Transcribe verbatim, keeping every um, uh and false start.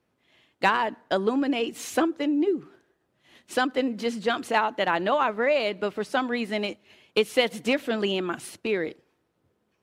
God illuminates something new. Something just jumps out that I know I've read, but for some reason it, it sets differently in my spirit.